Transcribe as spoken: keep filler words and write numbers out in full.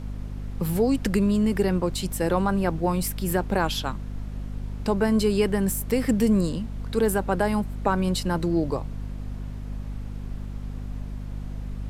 Wójt gminy Grębocice Roman Jabłoński zaprasza. To będzie jeden z tych dni, które zapadają w pamięć na długo.